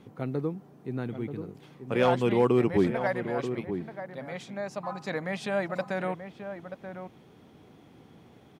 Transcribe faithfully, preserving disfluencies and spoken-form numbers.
കണ്ടതും ഇന്ന് അനുഭവിക്കുന്നത്. അറിയാവുന്ന ഒരുപാട് പേര് പോയി. രമേശിനെ സംബന്ധിച്ച് രമേശ് ഇവിടുത്തെ ഒരു ഇവിടുത്തെ ഒരു